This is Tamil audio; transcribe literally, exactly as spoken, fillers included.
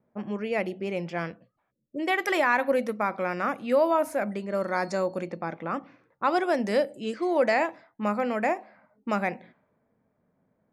முறியடிப்பீர் என்றான். இந்த இடத்துல யாரை குறித்து பார்க்கலான்னா யோவாஸ் அப்படிங்கிற ஒரு ராஜாவை குறித்து பார்க்கலாம். அவர் வந்து யெகூவோட மகனோட மகன்.